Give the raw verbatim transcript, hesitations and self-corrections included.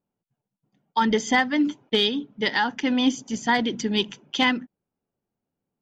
On the seventh day, the alchemists decided to make Camp